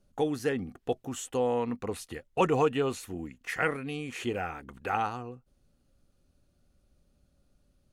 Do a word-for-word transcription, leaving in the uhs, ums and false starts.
Kouzelník Pokuston prostě odhodil svůj černý širák vdál